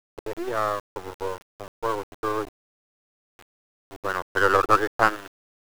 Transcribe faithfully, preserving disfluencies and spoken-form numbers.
como, como juegos y todo. Y bueno, pero los dos están